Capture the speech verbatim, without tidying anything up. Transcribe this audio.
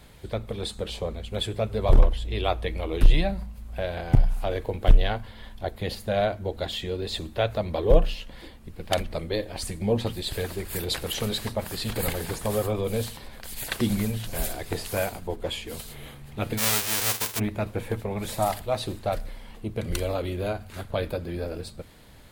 ciutat per les persones, una ciutat de valors, i la tecnologia eh, ha d'acompanyar aquesta vocació de ciutat amb valors, i per tant també estic molt satisfet de que les persones que participen en aquestes taules rodones tinguin eh, aquesta vocació. La tecnologia és una oportunitat per fer progressar la ciutat i per millorar la vida, la qualitat de vida de les persones.